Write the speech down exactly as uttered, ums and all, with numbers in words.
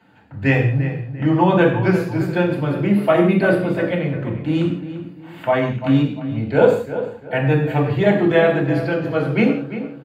then you know that this distance must be five meters per second into t, five t meters, and then from here to there the distance must be